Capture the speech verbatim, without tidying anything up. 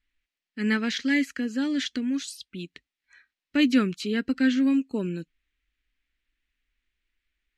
Она вошла и сказала, что муж спит. «Пойдемте, я покажу вам комнату».